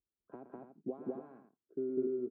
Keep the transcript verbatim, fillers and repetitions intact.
ครับว่าคือ